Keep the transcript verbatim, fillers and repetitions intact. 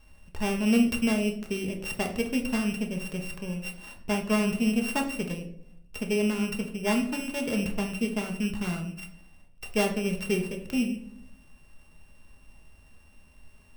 Parliament made the expected return to this discourse by granting a subsidy to the amount of one hundred twenty thousand pounds, together with two fifteen.